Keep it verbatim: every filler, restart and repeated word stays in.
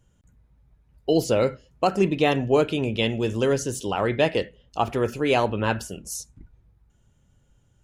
Also, Buckley began working again with lyricist Larry Beckett after a three-album absence.